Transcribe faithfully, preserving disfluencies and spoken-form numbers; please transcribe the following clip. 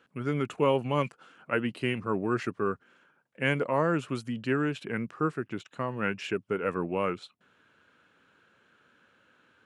Within the twelve month, I became her worshipper, and ours was the dearest and perfectest comradeship that ever was.